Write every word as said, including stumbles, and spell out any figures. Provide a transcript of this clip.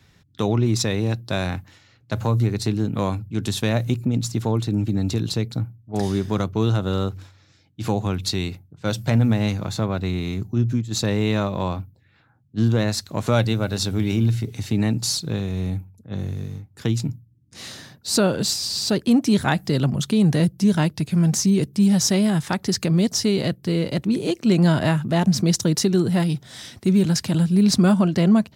dårlige sager, der, der påvirker tilliden, og jo desværre ikke mindst i forhold til den finansielle sektor, hvor, vi, hvor der både har været i forhold til først Panama, og så var det udbyttesager og hvidvask, og før det var det selvfølgelig hele finanskrisen. Øh, øh, så, så indirekte, eller måske endda direkte, kan man sige, at de her sager faktisk er med til, at, at vi ikke længere er verdensmestre i tillid her i det, vi ellers kalder lille smørhul Danmark.